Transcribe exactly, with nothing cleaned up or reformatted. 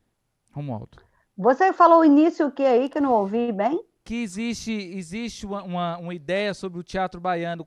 Romualdo. Você falou o início o que aí que eu não ouvi bem? Que existe, existe uma, uma, uma ideia sobre o teatro baiano